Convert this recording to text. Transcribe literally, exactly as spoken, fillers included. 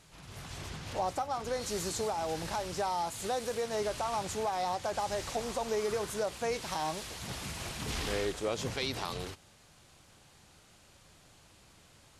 哇，蟑螂这边其实出来，我们看一下 Slen 这边的一个蟑螂出来啊，再搭配空中的一个六只的飞膛。对，主要是飞膛。